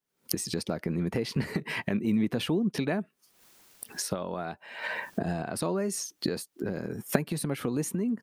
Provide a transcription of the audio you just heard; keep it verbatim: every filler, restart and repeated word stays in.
this is just like an invitation, an invitation til det. So, uh, uh, as always, just uh, thank you so much for listening